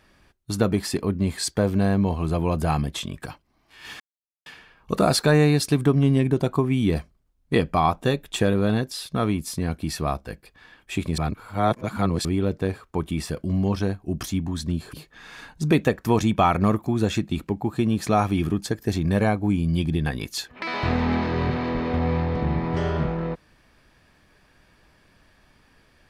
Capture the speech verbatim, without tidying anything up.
Zda bych si od nich z pevné mohl zavolat zámečníka. Otázka je, jestli v domě někdo takový je. Je pátek, červenec, navíc nějaký svátek. Všichni chánu v výletech, potí se u moře, u příbuzných. Zbytek tvoří pár norků zašitých po kuchyních s láhví v ruce, kteří nereagují nikdy na nic.